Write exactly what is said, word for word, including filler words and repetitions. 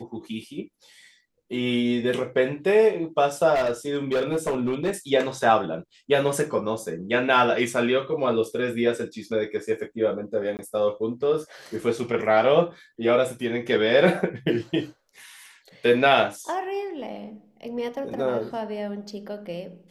jujiji, y de repente pasa así de un viernes a un lunes y ya no se hablan, ya no se conocen, ya nada, y salió como a los tres días el chisme de que sí efectivamente habían estado juntos, y fue súper raro, y ahora se tienen que ver. Tenaz. Horrible. En mi otro trabajo no. había un chico que